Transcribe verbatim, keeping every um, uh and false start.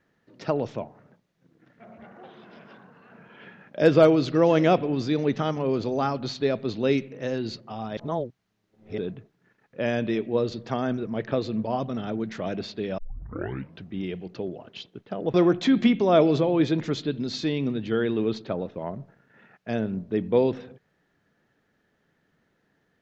Telethon. As I was growing up, it was the only time I was allowed to stay up as late as I did, and it was a time that my cousin Bob and I would try to stay up to be able to watch the telethon. There were two people I was always interested in seeing in the Jerry Lewis Telethon, and they both